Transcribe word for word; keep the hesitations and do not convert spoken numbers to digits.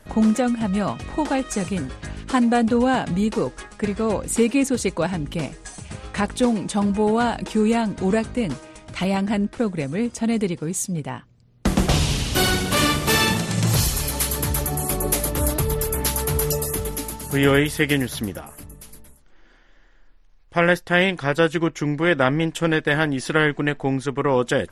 공정하며 포괄적인 한반도와 미국 그리고 세계 소식과 함께 각종 정보와 교양, 오락 등 다양한 프로그램을 전해드리고 있습니다. 브이오에이 세계뉴스입니다. 팔레스타인 가자지구 중부의 난민촌에 대한 이스라엘군의 공습으로 어제